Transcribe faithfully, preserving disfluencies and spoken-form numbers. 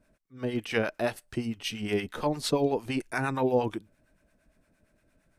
major F P G A console, the analog